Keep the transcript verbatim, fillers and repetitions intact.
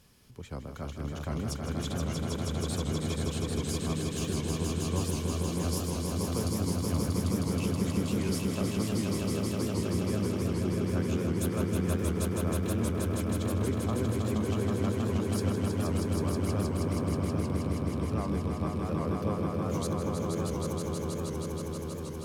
Posiada każdy mieszkaniec dwadzieścia osoby także usprawnienia ale widzimy, że jednak korupcja była dobrany, dobrany, dobrany, dobrany,